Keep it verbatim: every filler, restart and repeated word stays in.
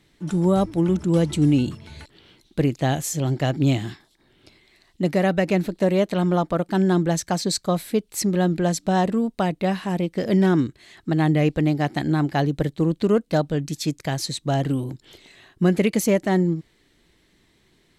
dua puluh dua Juni. Berita selengkapnya. Negara bagian Victoria telah melaporkan enam belas kasus covid sembilan belas baru pada hari keenam, menandai peningkatan enam kali berturut-turut double digit kasus baru. Menteri Kesehatan